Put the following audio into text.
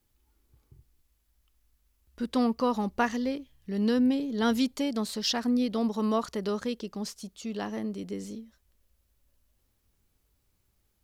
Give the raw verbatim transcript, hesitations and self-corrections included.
Peut-on encore en parler, le nommer, l'inviter dans ce charnier d'ombre morte et dorée qui constitue l'arène des désirs?